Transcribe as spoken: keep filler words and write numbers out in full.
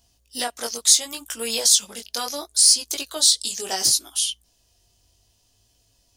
La producción incluía sobre todo cítricos y duraznos.